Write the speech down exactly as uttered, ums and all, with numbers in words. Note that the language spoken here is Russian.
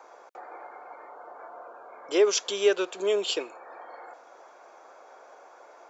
девушки едут в мюнхен.